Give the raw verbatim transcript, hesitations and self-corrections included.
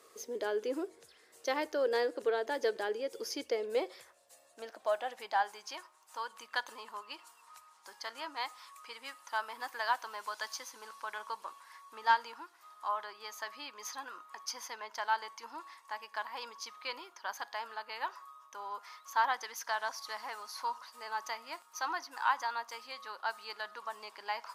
इसमें डाल दी हूँ। चाहे तो नारियल का बुरादा जब डालिए तो उसी टाइम में मिल्क पाउडर भी डाल दीजिए, तो दिक्कत नहीं होगी। तो चलिए, मैं फिर भी थोड़ा मेहनत लगा तो मैं बहुत अच्छे से मिल्क पाउडर को मिला ली हूँ और ये सभी मिश्रण अच्छे से मैं चला लेती हूँ ताकि कढ़ाई में चिपके नहीं, थोड़ा सा टाइम लगेगा। तो सारा जब इसका रस जो है वो सोख लेना चाहिए, समझ में आ जाना चाहिए जो अब ये लड्डू बनने के लायक